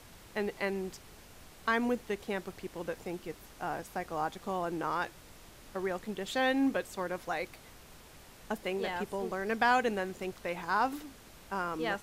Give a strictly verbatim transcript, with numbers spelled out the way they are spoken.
And and I'm with the camp of people that think it's uh, psychological and not a real condition, but sort of like a thing yeah, that people learn about and then think they have. Um, yeah,